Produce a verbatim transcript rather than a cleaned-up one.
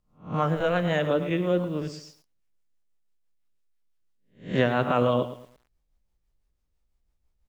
masalahnya bagi bagus. Ya kalau